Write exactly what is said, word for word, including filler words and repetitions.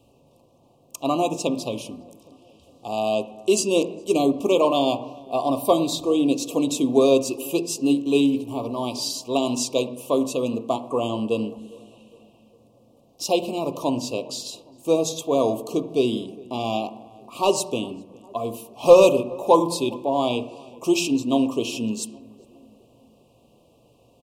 And I know the temptation. Uh, isn't it, you know, put it on a uh, on a phone screen, it's twenty-two words, it fits neatly, you can have a nice landscape photo in the background, and taken out of context, verse twelve could be, uh, has been, I've heard it quoted by Christians, non-Christians,